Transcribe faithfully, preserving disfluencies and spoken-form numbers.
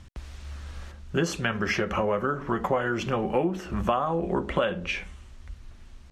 This membership, however, requires no oath, vow, or pledge.